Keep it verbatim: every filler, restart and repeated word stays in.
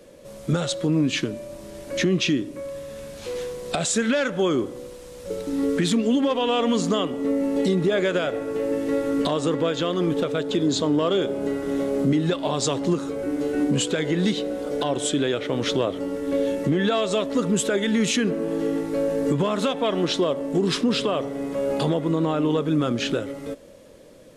Məhz bunun üçün. Çünki əsrlər boyu bizim ulu babalarımızla indiyə qədər Azərbaycanın mütəfəkkir insanları milli azadlıq, müstəqillik arzusu ilə yaşamışlar. Milli azadlıq, müstəqillik üçün mübarizə aparmışlar, vuruşmuşlar, amma buna nail ola bilməmişlər.